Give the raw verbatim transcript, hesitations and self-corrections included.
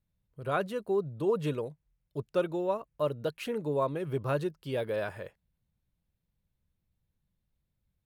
राज्य को दो जिलों, उत्तर गोवा और दक्षिण गोवा में विभाजित किया गया है।